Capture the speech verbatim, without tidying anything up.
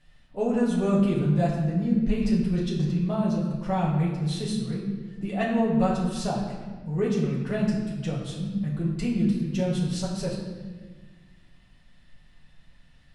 Orders were given that in the new patent which the demise of the Crown made necessary, the annual butt of sack, originally granted to Johnson and continued to Johnson's successor,